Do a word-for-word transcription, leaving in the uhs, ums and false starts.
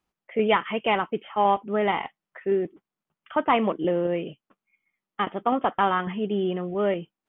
คืออยากให้แกรับผิดชอบด้วยแหละคือเข้าใจหมดเลยอาจจะต้องจัดตารางให้ดีนะเว้ย